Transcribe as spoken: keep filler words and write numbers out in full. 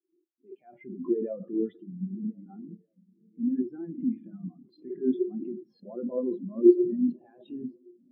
They capture the great outdoors through moving and hunting, and their designs can be found on stickers, blankets, water bottles, mugs, pins, patches,